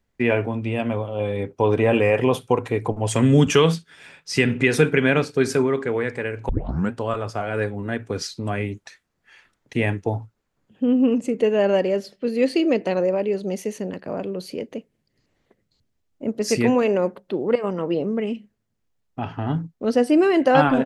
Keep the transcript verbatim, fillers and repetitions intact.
Sí, algún día me eh, podría leerlos porque como son muchos, si empiezo el primero estoy seguro que voy a querer comerme toda la saga de una y pues no hay t- tiempo. Si te tardarías, pues yo sí me tardé varios meses en acabar los siete. Empecé como Siete. en octubre o noviembre. Ajá. O sea, sí me aventaba como Ah,